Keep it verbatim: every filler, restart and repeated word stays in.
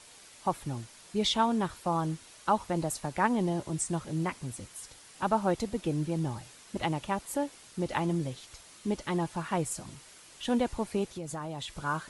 Hoffnung. Wir schauen nach vorn, auch wenn das Vergangene uns noch im Nacken sitzt. Aber heute beginnen wir neu. Mit einer Kerze, mit einem Licht, mit einer Verheißung. Schon der Prophet Jesaja sprach